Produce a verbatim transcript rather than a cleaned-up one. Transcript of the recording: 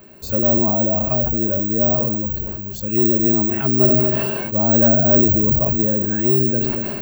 السلام على خاتم الأنبياء والمرسلين نبينا محمد وعلى آله وصحبه أجمعين.